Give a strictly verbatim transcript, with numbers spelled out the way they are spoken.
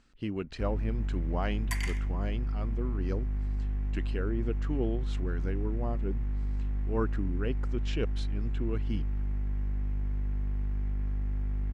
He would tell him to wind the twine on the reel, to carry the tools where they were wanted, or to rake the chips into a heap.